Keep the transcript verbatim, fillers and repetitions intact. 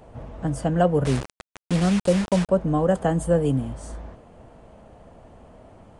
Em sembla avorrit, i no entenc com pot moure tants de diners.